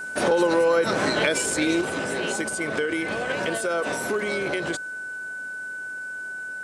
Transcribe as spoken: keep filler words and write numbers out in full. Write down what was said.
Polaroid S C sixteen thirty. It's a pretty interesting